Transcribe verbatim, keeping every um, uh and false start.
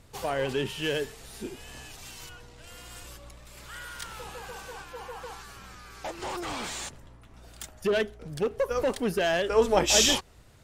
Fire this shit. Among Us. Did I? What the that, fuck was that? That was my shit.